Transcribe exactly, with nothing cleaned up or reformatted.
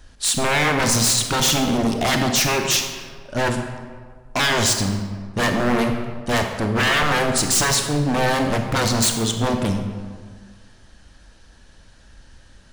Smaller was the suspicion in the Abbey Church of Alliston that morning that the well-known successful man of business was weeping.